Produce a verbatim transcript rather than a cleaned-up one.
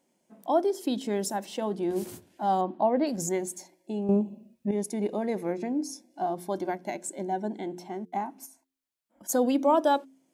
All these features I've showed you um, already exist in Visual Studio earlier versions uh, for DirectX eleven and ten apps. So we brought up